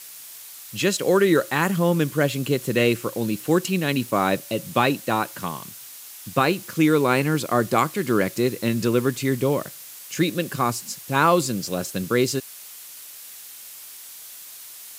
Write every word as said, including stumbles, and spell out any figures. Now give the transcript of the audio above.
Just order your at-home impression kit today for only fourteen ninety-five at Byte dot com. Byte clear liners are doctor-directed and delivered to your door. Treatment costs thousands less than braces.